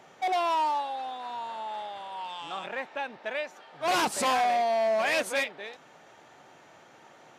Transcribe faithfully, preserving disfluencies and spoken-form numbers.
Nos restan tres. ¡Golazo! Ese.